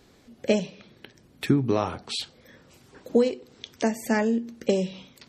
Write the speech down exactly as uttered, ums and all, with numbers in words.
P. Two blocks. Qui tasal P.